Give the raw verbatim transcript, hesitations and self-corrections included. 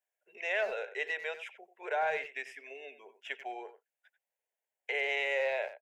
nela elementos culturais desse mundo, tipo, é,